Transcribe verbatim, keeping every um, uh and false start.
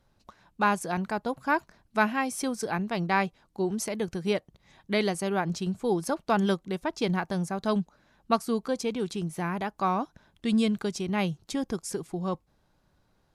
Ba dự án cao tốc khác và hai siêu dự án vành đai cũng sẽ được thực hiện. Đây là giai đoạn chính phủ dốc toàn lực để phát triển hạ tầng giao thông. Mặc dù cơ chế điều chỉnh giá đã có, tuy nhiên cơ chế này chưa thực sự phù hợp.